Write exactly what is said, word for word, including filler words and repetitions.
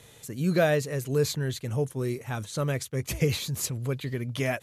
so that you guys as listeners can hopefully have some expectations of what you're going to get